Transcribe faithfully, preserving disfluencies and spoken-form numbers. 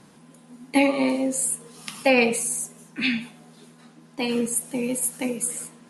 Test, test, test, test, test.